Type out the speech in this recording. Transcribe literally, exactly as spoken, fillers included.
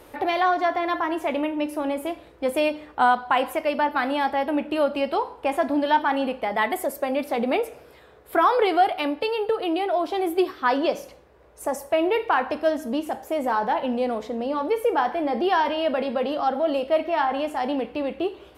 मैला हो जाता है ना पानी सेडिमेंट मिक्स होने से, जैसे पाइप से कई बार पानी आता है तो मिट्टी होती है तो कैसा धुंधला पानी दिखता है, that is suspended sediments. From river emptying into Indian ocean is the highest. Suspended particles भी सबसे ज़्यादा इंडियन ओशन में ही. ऑब्वियसली बात है, नदी आ रही है बड़ी बड़ी और वो लेकर के आ रही है सारी मिट्टी विट्टी,